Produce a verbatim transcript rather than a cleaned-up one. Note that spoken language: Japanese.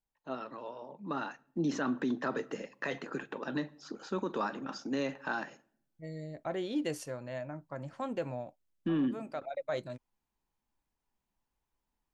あの、まあ、に、さん品食べて帰ってくるとかね。そ、そういうことはありますね。はい。えーあれいいですよね。なんか日本でもあのうん。文化があればいいのに